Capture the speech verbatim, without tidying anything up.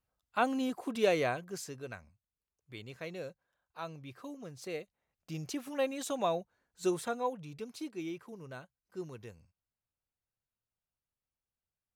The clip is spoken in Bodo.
आंनि खुदियाया गोसो गोनां, बेनिखायनो आं बिखौ मोनसे दिन्थिफुंनायनि समाव जौसाङाव दिदोमथि गैयैखौ नुना गोमोदों।